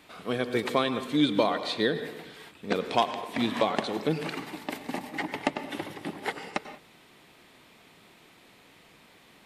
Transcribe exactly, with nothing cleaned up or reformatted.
We have to find the fuse box here. We gotta pop the fuse box open.